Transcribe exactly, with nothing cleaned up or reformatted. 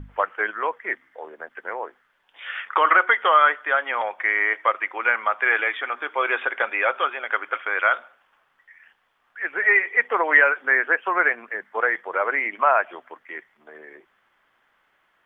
parte del bloque, obviamente me voy. Con respecto a este año que es particular en materia de elección, ¿usted podría ser candidato allí en la Capital Federal? Eh, esto lo voy a resolver en, eh, por ahí, por abril, mayo, porque eh,